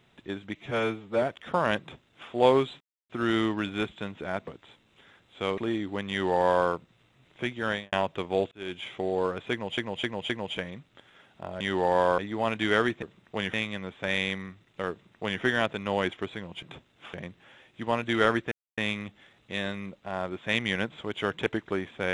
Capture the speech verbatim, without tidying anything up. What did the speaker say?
is because that current flows through resistance outputs. So when you are figuring out the voltage for a signal, signal, signal, signal chain, uh, you are you want to do everything when you're in the same, or when you're figuring out the noise for a signal chain. You want to do everything in uh, the same units, which are typically, say,